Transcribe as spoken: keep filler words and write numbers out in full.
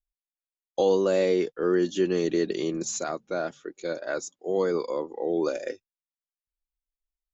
Olay originated in South Africa as Oil of Olay.